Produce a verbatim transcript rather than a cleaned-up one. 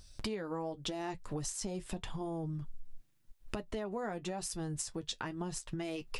Dear old Jack was safe at home. But there were adjustments which I must make.